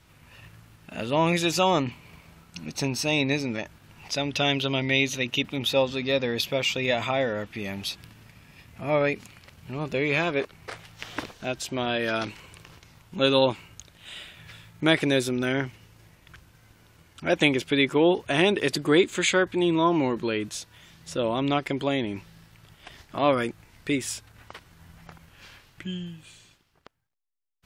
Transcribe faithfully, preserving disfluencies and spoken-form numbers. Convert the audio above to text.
As long as it's on. It's insane, isn't it? Sometimes I'm amazed they keep themselves together, especially at higher R P Ms. Alright, well, there you have it. That's my uh, little mechanism there. I think it's pretty cool, and it's great for sharpening lawnmower blades. So I'm not complaining. Alright, peace. Peace.